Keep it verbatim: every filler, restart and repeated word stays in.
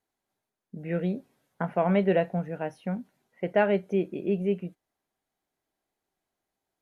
Bury, informé de la conjuration, fait arrêter et exécuter